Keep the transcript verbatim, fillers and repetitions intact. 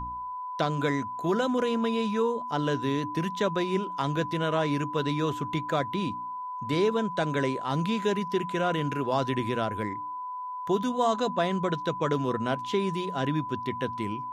தங்கள் குலமுறைமையையோ அல்லது திருச்சபையில் அங்கத்தினராயிருப்பதையோ சுட்டிக்காட்டி தேவன் தங்களை அங்கீகரித்திருக்கிறார் என்று வாதிடுகிறார்கள். பொதுவாக பயன்படுத்தப்படும் ஒரு நற்செய்தி அறிவிப்பு திட்டத்தில்